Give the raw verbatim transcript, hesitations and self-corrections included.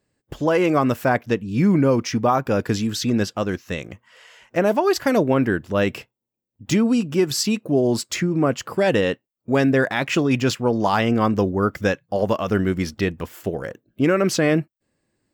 playing on the fact that you know Chewbacca because you've seen this other thing. And I've always kind of wondered, like, do we give sequels too much credit when they're actually just relying on the work that all the other movies did before it? You know what I'm saying?